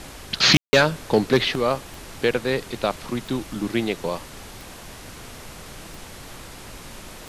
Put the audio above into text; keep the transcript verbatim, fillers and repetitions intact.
Fina, konplexua, berde eta fruitu lurrinekoa.